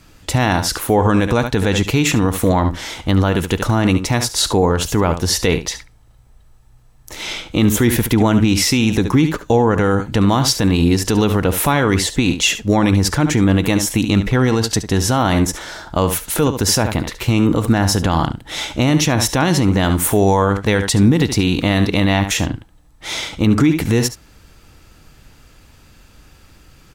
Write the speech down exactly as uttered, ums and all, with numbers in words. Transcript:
task for her neglect of education reform in light of declining test scores throughout the state. In three fifty-one B C, the Greek orator Demosthenes delivered a fiery speech warning his countrymen against the imperialistic designs of Philip the Second, king of Macedon, and chastising them for their timidity and inaction. In Greek, this